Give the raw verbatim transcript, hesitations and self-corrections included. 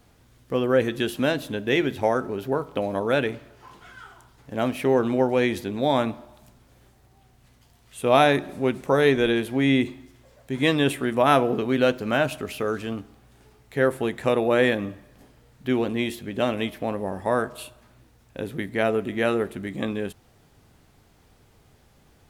Brother Ray had just mentioned that David's heart was worked on already, and I'm sure in more ways than one. So I would pray that as we begin this revival, that we let the master surgeon carefully cut away and do what needs to be done in each one of our hearts as we've gathered together to begin this